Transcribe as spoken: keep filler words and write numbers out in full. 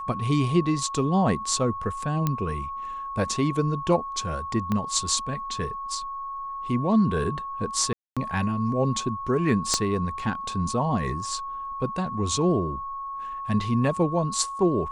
but he hid his delight so profoundly that even the doctor did not suspect it. He wondered at seeing an unwanted brilliancy in the captain's eyes, but that was all, and he never once thought